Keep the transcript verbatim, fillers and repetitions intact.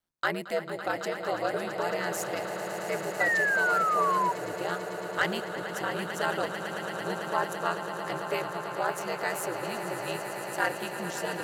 आनी त्या बुकाचें कवरूय बरें आसलें. तें बुकाचें कवर पळोवन भुरग्यांक आनीक उत्साहीत जालो बूक वाचपाक आनी तें बूक वाचलें काय सगळीं भुरगीं सारकीं खूश जालीं.